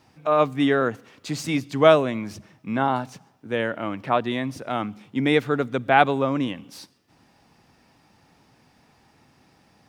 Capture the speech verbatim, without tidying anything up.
of the earth to seize dwellings not their own. Chaldeans, um, you may have heard of the Babylonians.